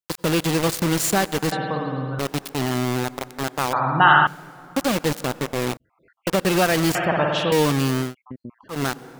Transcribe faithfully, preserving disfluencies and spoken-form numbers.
Posso leggere il vostro messaggio che c'è un numero vicino alla Paola. Ma cosa ne pensate voi? Per quanto riguarda gli scapaccioni, insomma,